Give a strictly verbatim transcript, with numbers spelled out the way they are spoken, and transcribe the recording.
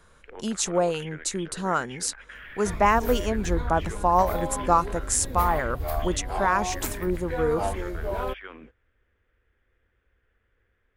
each weighing two tons, was badly injured by the fall of its Gothic spire, which crashed through the roof